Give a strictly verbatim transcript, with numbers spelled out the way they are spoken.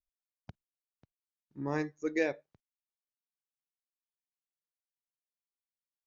Mind the Gap